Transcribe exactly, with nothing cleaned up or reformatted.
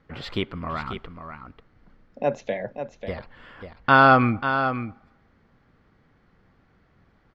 Just keep him around. Just keep him around. That's fair. That's fair. Yeah. Yeah. Um. Um.